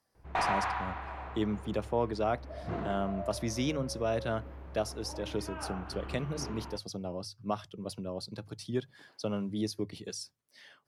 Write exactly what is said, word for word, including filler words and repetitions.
Das heißt, äh, eben wie davor gesagt, ähm, was wir sehen und so weiter, das ist der Schlüssel zum, zur Erkenntnis, nicht das, was man daraus macht und was man daraus interpretiert, sondern wie es wirklich ist.